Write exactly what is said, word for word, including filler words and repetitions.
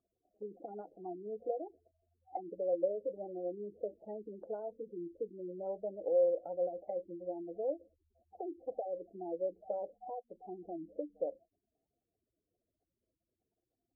Please sign up for my newsletter and to be alerted when there are new set painting classes in Sydney, Melbourne or other locations around the world. Please pop over to my website, how to paint on TikTok.